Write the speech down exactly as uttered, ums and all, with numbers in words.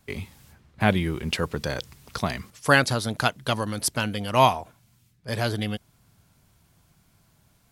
How do you interpret that claim? France hasn't cut government spending at all. It hasn't even